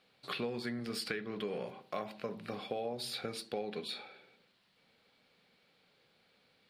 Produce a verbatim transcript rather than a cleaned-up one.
Closing the stable door after the horse has bolted.